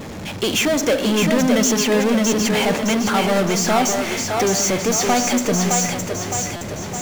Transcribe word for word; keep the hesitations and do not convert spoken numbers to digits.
It shows that you don't necessarily need to have manpower resource to satisfy customers.